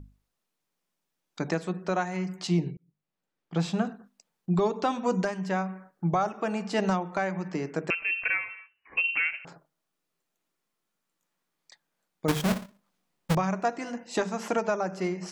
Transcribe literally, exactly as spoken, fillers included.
तर त्याचं उत्तर आहे चीन. प्रश्न, गौतम बुद्धांच्या बालपणीचे नाव काय होते? तर प्रश्न, भारतातील सशस्त्र दलाचे